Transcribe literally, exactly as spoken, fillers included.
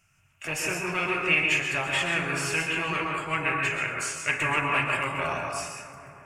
This included the introduction of the circular corner turrets, adorned by corbels.